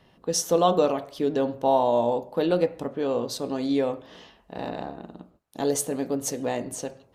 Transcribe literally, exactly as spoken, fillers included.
Questo logo racchiude un po' quello che proprio sono io, eh, alle estreme conseguenze.